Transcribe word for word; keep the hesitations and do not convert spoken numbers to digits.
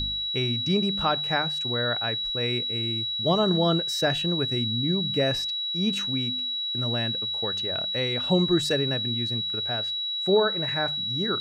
a D and D podcast where I play a one-on-one session with a new guest each week in the land of Kortia, a homebrew setting I've been using for the past four and a half years.